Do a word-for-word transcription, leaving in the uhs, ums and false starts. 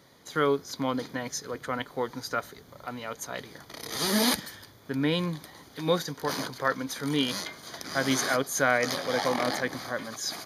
throw small knickknacks, electronic cords and stuff on the outside here. The main, the most important compartments for me are these outside, what I call them outside compartments.